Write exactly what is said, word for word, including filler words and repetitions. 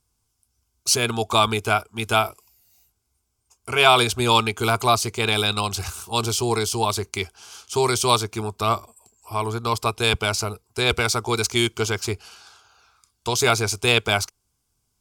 sen mukaan, mitä, mitä realismi on, niin kyllähän Classic edelleen on se, on se suuri suosikki, suuri suosikki, mutta halusin nostaa T P S:n, T P S:n kuitenkin ykköseksi. Tosiasiassa T P S